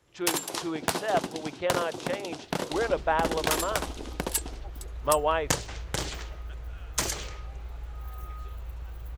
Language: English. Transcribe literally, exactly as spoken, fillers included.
to, to accept what we cannot change. We're in a battle of our mind. My wife